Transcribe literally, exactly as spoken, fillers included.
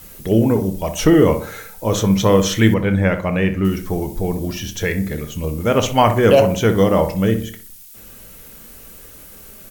droneoperatør, og som så slipper den her granat løs på, på en russisk tank eller sådan noget. Men hvad er der smart ved at ja. få den til at gøre det automatisk?